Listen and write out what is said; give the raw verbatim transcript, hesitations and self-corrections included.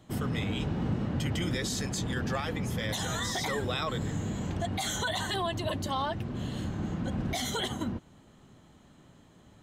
for me to do this since you're driving fast and it's so loud in here. I want to go talk.